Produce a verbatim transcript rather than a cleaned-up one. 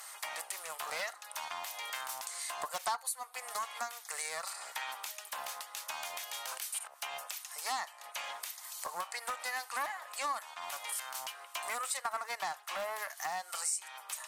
Pindutin mo yung clear. Pagkatapos mapindot ng clear, ayan. Pag mapindot din ng clear, yun. Meron siya nakalagay na clear and receipt.